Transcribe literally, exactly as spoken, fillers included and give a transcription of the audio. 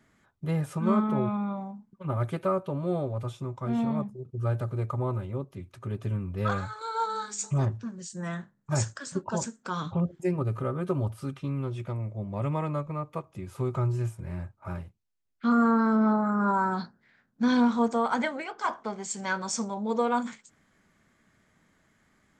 で、そうの後、ーん。今度開けた後も私の会社はうん。在宅で構わないよって言ってくれてるんで、ああ、そうだはい。ったんですね。あ、はい。そっかそっかそこ、っか。この前後で比べるともう通勤の時間がこう丸々なくなったっていう、そういう感じですね。はい。ああ、なるほど。あ、でもよかったですね。あの、その戻らない。